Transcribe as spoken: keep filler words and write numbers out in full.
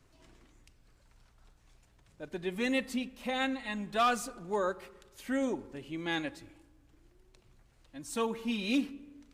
That the divinity can and does work through the humanity. And so he,